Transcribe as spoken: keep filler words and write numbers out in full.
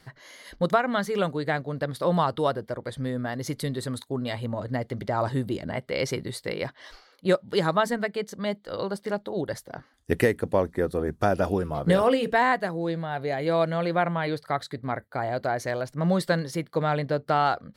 Mutta varmaan silloin, kun ikään kuin tämmöistä omaa tuotetta rupesi myymään, niin sitten syntyi semmoista kunnianhimoa, että näiden pitää olla hyviä näiden esitysten ja jo, ihan vaan sen takia, että me oltaisiin tilattu uudestaan. Ja keikkapalkkiot oli päätä huimaavia. Ne oli päätä huimaavia, joo. Ne oli varmaan just kaksikymmentä markkaa ja jotain sellaista. Mä muistan sitten, kun mä olin tota,